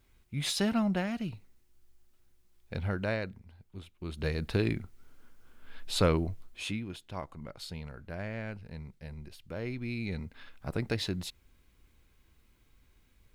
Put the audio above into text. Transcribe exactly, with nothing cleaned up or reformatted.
You sit on Daddy. And her dad was, was dead too. So she was talking about seeing her dad and, and this baby. And I think they said